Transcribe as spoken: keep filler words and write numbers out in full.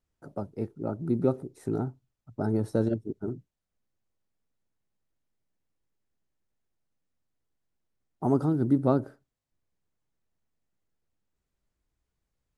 Bak, ek, bak bir bak şuna. Bak, ben göstereceğim şimdi sana. Ama kanka bir bak.